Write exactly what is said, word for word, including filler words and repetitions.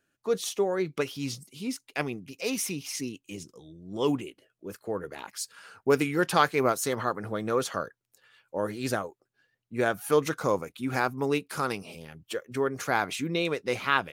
good story, but he's, he's, I mean, the A C C is loaded with quarterbacks. Whether you're talking about Sam Hartman, who I know is hurt or he's out, you have Phil Dracovic, you have Malik Cunningham, J- Jordan Travis, you name it, they have it.